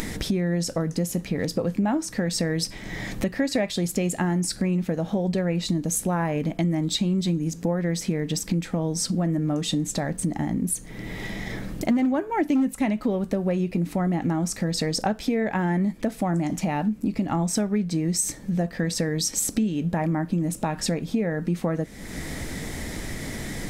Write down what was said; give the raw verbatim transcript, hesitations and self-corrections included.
appears or disappears. But with mouse cursors, the cursor actually stays on screen for the whole duration of the slide, and then changing these borders here just controls when the motion starts and ends. And then one more thing that's kind of cool with the way you can format mouse cursors, up here on the Format tab, you can also reduce the cursor's speed by marking this box right here before the